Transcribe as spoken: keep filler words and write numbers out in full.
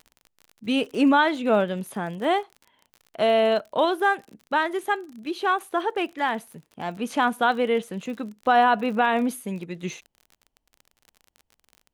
bir imaj gördüm sende. Ee, o yüzden bence sen bir şans daha beklersin. Yani bir şans daha verirsin. Çünkü bayağı bir vermişsin gibi düş.